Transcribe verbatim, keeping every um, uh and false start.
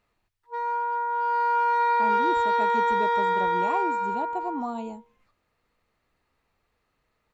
Алиса, как я тебя поздравляю с девятого мая.